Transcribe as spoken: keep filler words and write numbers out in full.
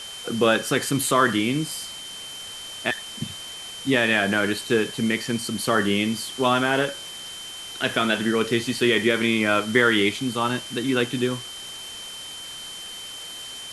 but it's like some sardines. And yeah, yeah, no, just to to mix in some sardines while I'm at it. I found that to be really tasty. So yeah, do you have any uh, variations on it that you like to do?